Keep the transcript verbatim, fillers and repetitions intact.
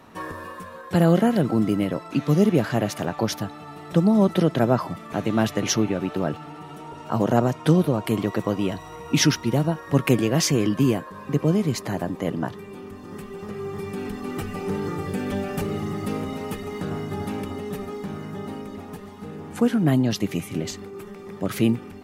Para ahorrar algún dinero y poder viajar hasta la costa, tomó otro trabajo, además del suyo habitual. Ahorraba todo aquello que podía y suspiraba porque llegase el día de poder estar ante el mar. Fueron años difíciles. Por fin,